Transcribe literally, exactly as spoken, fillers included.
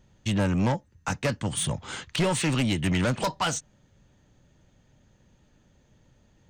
finalement à quatre pour cent, qui en février deux mille vingt-trois passe